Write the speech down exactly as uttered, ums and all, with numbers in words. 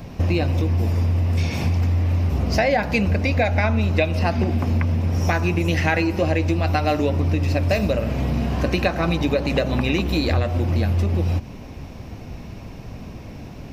Itu yang cukup. Saya yakin ketika kami jam satu pagi dini hari itu hari Jumat tanggal dua puluh tujuh September, ketika kami juga tidak memiliki alat bukti yang cukup,